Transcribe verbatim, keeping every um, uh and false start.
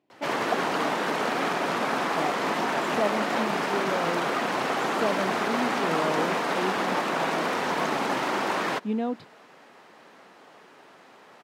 seven two zero, seven three zero, eight five. You note